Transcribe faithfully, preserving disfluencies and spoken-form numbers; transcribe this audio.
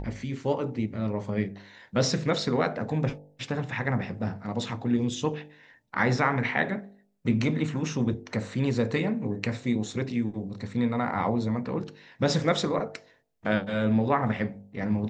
في فائض يبقى الرفاهيه. بس في نفس الوقت اكون بشتغل في حاجه انا بحبها. انا بصحى كل يوم الصبح عايز اعمل حاجه بتجيب لي فلوس وبتكفيني ذاتيا وبتكفي اسرتي وبتكفيني ان انا اعوز زي ما انت قلت. بس في نفس الوقت آه، الموضوع انا بحبه، يعني الموضوع